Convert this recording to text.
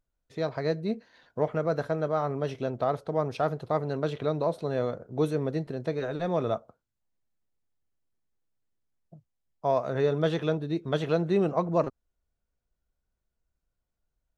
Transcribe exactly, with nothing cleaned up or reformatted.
فيها الحاجات دي. رحنا بقى دخلنا بقى على الماجيك لاند. انت عارف طبعا، مش عارف انت تعرف ان الماجيك لاند اصلا هي جزء من مدينه الانتاج الاعلامي ولا لا؟ اه، هي الماجيك لاند دي الماجيك لاند دي من اكبر